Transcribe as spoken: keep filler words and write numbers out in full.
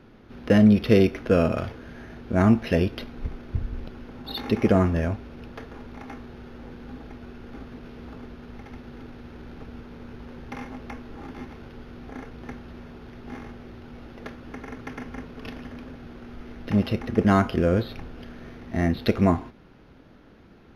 Then you take the round plate, stick it on there, then you take the binoculars and stick them on.